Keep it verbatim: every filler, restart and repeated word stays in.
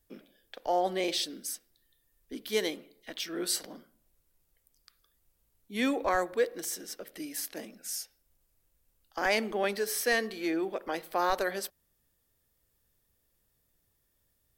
to all nations, beginning at Jerusalem. You are witnesses of these things. I am going to send you what my Father has